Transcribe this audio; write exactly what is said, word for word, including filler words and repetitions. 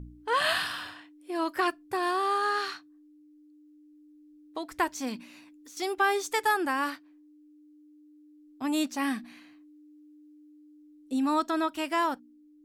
よかった。僕たち心配してたんだ。お兄ちゃん、妹の怪我を